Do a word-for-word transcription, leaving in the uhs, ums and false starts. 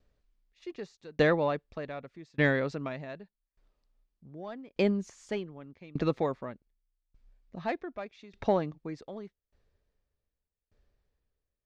She just stood there while I played out a few scenarios in my head. One insane one came to the forefront. The hyperbike she's pulling weighs only